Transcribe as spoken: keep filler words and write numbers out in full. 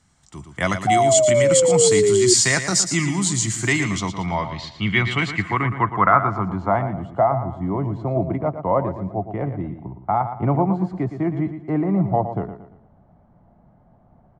Ela criou os primeiros conceitos de setas e luzes de freio nos automóveis, invenções que foram incorporadas ao design dos carros e hoje são obrigatórias em qualquer veículo. Ah, e não vamos esquecer de Helene Hotter.